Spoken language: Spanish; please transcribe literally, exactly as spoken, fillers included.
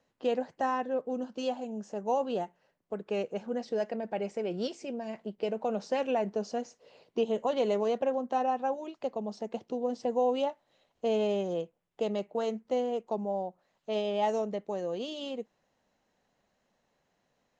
quiero estar unos días en Segovia porque es una ciudad que me parece bellísima y quiero conocerla. Entonces dije, oye, le voy a preguntar a Raúl, que como sé que estuvo en Segovia, eh, que me cuente como eh, a dónde puedo ir.